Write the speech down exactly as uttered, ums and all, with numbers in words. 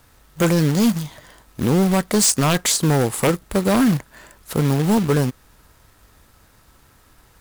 Blunding. Nå var det snart småfolk på gården, for nå var blund